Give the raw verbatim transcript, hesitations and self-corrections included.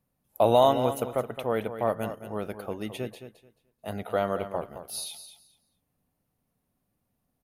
Along with the preparatory department were the collegiate and grammar departments.